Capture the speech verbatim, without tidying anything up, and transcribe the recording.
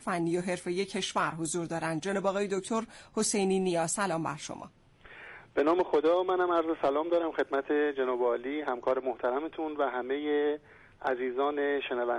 فنی و حرفه‌ای کشور حضور دارند. جناب آقای دکتر حسینی نیا، سلام بر شما. به نام خدا، منم عرض سلام دارم خدمت جناب عالی، همکار محترمتون و همه عزیزان شنونده